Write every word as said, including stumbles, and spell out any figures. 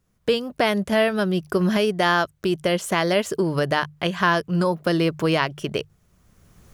Pink panther ꯃꯃꯤ ꯀꯨꯝꯍꯩꯗ Peter sailors ꯎꯕꯗ ꯑꯩꯍꯥꯛ ꯅꯣꯛꯄ ꯂꯦꯞꯄꯣ ꯌꯥꯈꯤꯗꯦ ꯫